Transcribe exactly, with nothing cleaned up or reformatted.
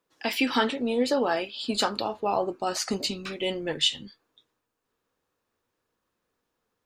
A few hundred meters away, he jumped off while the bus continued in motion.